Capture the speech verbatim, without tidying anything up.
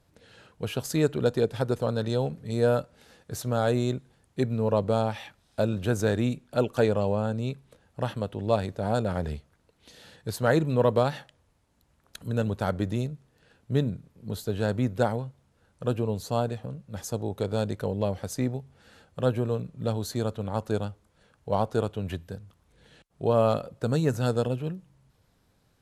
والشخصية التي أتحدث عنها اليوم هي إسماعيل ابن رباح الجزري القيرواني رحمة الله تعالى عليه. إسماعيل بن رباح من المتعبدين، من مستجابي الدعوة، رجل صالح نحسبه كذلك والله حسيبه، رجل له سيرة عطرة وعطرة جدا. وتميز هذا الرجل